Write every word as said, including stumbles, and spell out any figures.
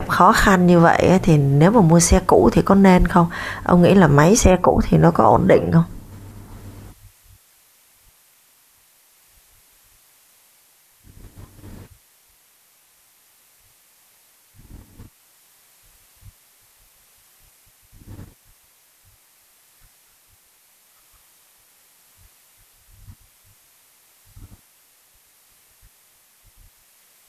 khó khăn như vậy thì nếu mà mua xe cũ thì có nên không? Ông nghĩ là máy xe cũ thì nó có ổn định không?